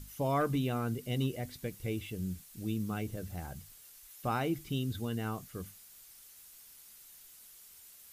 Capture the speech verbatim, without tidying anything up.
far beyond any expectation we might have had. Five teams went out for